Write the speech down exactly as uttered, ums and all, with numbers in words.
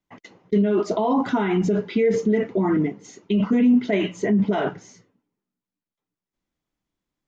denotes all kinds of pierced lip ornaments, including plates and plugs.